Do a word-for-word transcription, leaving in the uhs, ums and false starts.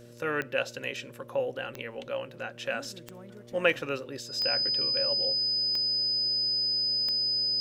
third destination for coal down here will go into that chest. We'll make sure there's at least a stack or two available.